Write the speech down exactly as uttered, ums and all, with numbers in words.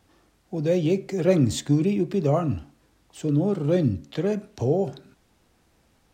Og det gikk regnskur i oppi dalen, så nå røynte det på.